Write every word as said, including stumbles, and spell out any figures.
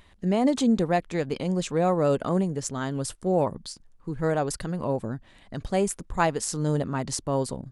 The managing director of the English railroad owning this line was Forbes, who heard I was coming over, and placed the private saloon at my disposal.